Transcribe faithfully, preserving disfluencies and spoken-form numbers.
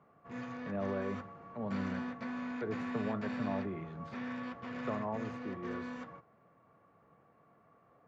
in L A, well, Neiman, but it's the one that's in all the Asians. It's on all the studios.